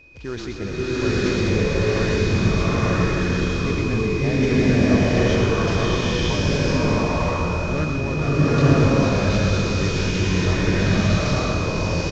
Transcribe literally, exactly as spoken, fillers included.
Accuracy can be displayed giving them the accurate competition. Learn more about this.